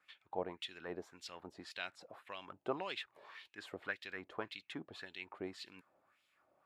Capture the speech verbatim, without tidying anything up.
according to the latest insolvency stats from Deloitte. This reflected a twenty-two percent increase in